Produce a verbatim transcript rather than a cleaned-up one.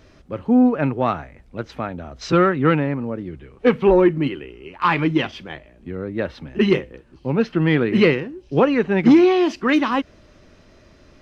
But who and why? Let's find out. Sir, your name and what do you do? Uh, Floyd Mealy. I'm a yes man. You're a yes man? Yes. Well, Mister Mealy. Yes? What do you think of... Yes, great idea.